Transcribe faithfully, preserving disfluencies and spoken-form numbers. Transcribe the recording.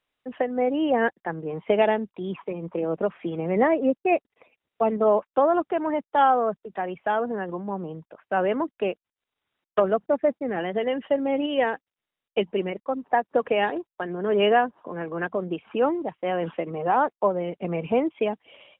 enfermería también se garantice, entre otros fines, ¿verdad? Y es que cuando todos los que hemos estado hospitalizados en algún momento, sabemos que son los profesionales de la enfermería el primer contacto que hay cuando uno llega con alguna condición, ya sea de enfermedad o de emergencia,